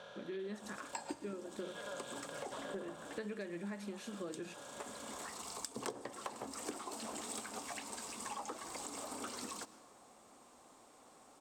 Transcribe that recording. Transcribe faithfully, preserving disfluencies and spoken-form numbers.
我觉得有点傻，就就对，但就感觉就还挺适合，就是